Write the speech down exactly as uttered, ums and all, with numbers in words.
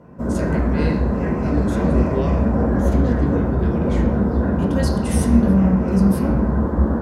Ça permet, à mon sens, d'avoir une fluidité au niveau des relations. Et toi, est-ce que tu fumes devant tes enfants ?